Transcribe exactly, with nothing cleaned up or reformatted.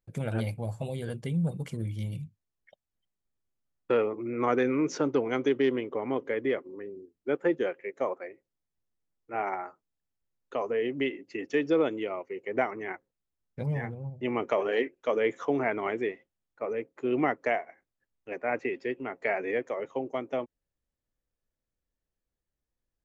Nói chung là nhạc và không bao giờ lên tiếng về bất kỳ điều gì. Ừ, nói đến Sơn Tùng em tê pê mình có một cái điểm mình rất thích ở cái cậu đấy là cậu đấy bị chỉ trích rất là nhiều vì cái đạo nhạc. Đúng rồi, đúng rồi. Nhưng mà cậu đấy cậu đấy không hề nói gì, cậu đấy cứ mặc kệ người ta chỉ trích, mặc kệ thì cậu ấy không quan tâm.